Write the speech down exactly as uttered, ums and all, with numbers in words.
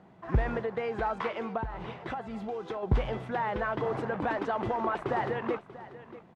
Remember the days I was getting by, Cuzzy's wardrobe getting fly. Now I go to the bank, jump on my stat.